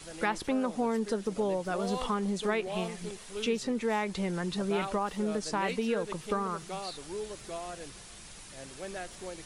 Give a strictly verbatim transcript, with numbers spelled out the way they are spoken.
Grasping the horns of the bull that was upon his right hand, Jason dragged him until he had brought him beside the yoke of bronze. And when that's going to